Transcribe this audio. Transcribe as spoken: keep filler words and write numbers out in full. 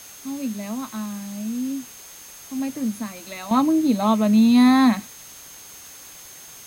เอาอีกแล้วอะไอซ์ทำไมตื่นสายอีกแล้วอะมึงกี่รอบแล้วเนี่ย